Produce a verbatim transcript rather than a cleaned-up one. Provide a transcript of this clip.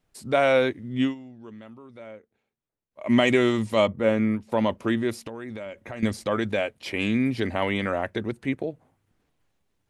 that you remember that might have uh, been from a previous story that kind of started that change in how he interacted with people?